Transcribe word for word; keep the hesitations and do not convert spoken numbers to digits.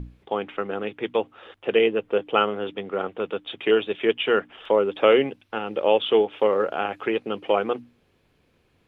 point for many people today that the planning has been granted. It secures the future for the town and also for uh, creating employment.